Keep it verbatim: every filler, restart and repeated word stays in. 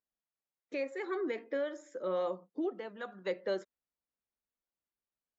कैसे हम vectors who developed vectors